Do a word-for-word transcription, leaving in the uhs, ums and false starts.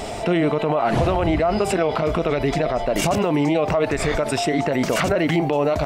ということもあり、子供にランドセルを買うことができなかったり、パンの耳を食べて生活していたりと、かなり貧乏な